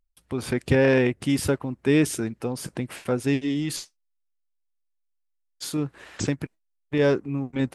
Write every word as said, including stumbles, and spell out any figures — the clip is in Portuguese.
você quer que isso aconteça, então você tem que fazer isso, isso sempre é no momento